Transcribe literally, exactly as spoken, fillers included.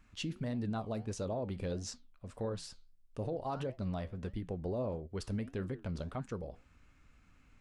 Chief Man did not like this at all because, of course, the whole object in life of the people below was to make their victims uncomfortable.